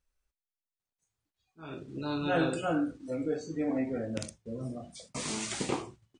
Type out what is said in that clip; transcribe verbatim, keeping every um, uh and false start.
那那那那人对四天王一个人的有问吗？